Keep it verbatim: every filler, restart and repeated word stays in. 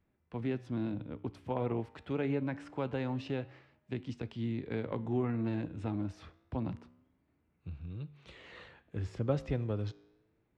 powiedzmy utworów, które jednak składają się w jakiś taki ogólny zamysł ponad. Mhm. Sebastian Badasz